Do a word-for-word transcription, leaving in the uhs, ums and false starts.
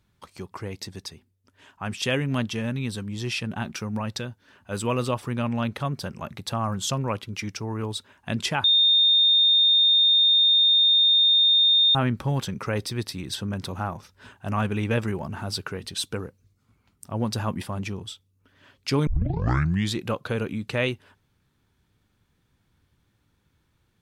your creativity. I'm sharing my journey as a musician, actor and writer, as well as offering online content like guitar and songwriting tutorials and chat. How important creativity is for mental health, and I believe everyone has a creative spirit. I want to help you find yours. Join music dot co dot uk